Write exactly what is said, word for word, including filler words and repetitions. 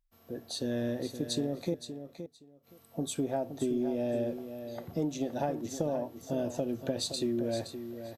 But uh, it fits in okay. Once we had the uh, engine at the height we thought, uh, I thought it best to uh,